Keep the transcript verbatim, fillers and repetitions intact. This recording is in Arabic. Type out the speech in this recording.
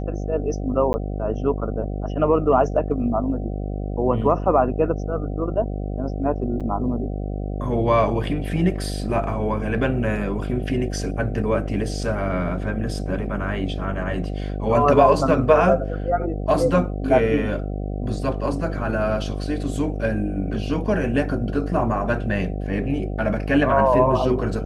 مسلسل اسمه دوت بتاع الجوكر ده، عشان انا برضو عايز اتاكد من المعلومه دي. هو مم. توفى بعد كده بسبب الدور ده؟ انا سمعت المعلومه دي. هو وخيم فينيكس، لا هو غالبا آه، وخيم فينيكس لحد دلوقتي لسه، فاهم، لسه تقريبا عايش يعني عادي. هو انت اه بقى لا، ما قصدك انا بقى ده بيعمل الفيلم قصدك اللي قبليه. آه، بالظبط قصدك على شخصية الزو... ال- الجوكر اللي هي كانت بتطلع مع باتمان، فاهمني؟ انا اه بتكلم عن فيلم اه الجوكر ايوه. ذات